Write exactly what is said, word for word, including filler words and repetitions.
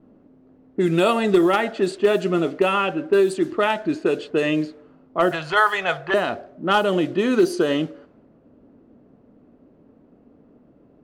who, knowing the righteous judgment of God, that those who practice such things are deserving of death, not only do the same,